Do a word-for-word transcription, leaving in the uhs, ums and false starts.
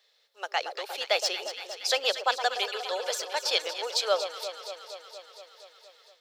mà cả yếu tố phi tài chính. Doanh nghiệp quan tâm đến yếu tố về sự phát triển về môi trường,